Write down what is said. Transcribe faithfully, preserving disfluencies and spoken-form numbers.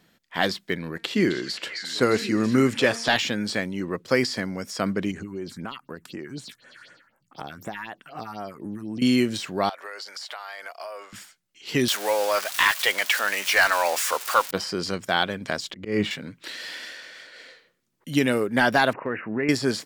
has been recused. So if you remove Jeff Sessions and you replace him with somebody who is not recused, uh, that uh, relieves Rod Rosenstein of his role of acting attorney general for purposes of that investigation. You know, now that, of course, raises